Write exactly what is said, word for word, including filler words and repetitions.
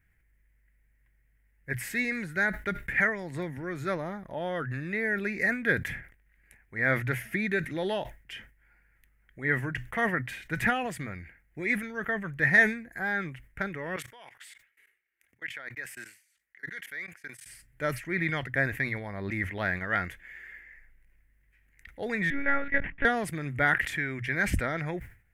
It seems that the perils of Rosella are nearly ended. We have defeated Lolotte. We have recovered the talisman. We even recovered the hen and Pandora's box, which I guess is a good thing, since that's really not the kind of thing you want to leave lying around. All we need to do now is get the talisman back to Genesta and hope